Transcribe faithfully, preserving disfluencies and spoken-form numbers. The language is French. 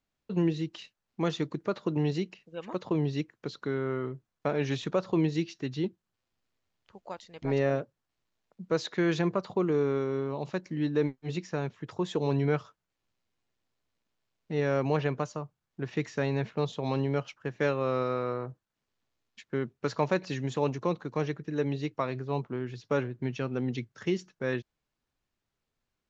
Trop de musique. Moi, j'écoute pas trop de musique. Je suis Vraiment? pas trop musique parce que enfin, je suis pas trop musique, je t'ai dit. Pourquoi tu n'es pas Mais trop? euh, parce que j'aime pas trop le. En fait, lui, la musique, ça influe trop sur mon humeur. Et euh, moi, j'aime pas ça. Le fait que ça ait une influence sur mon humeur, je préfère. euh, Je peux... Parce qu'en fait, je me suis rendu compte que quand j'écoutais de la musique, par exemple, je sais pas, je vais te me dire de la musique triste, ben,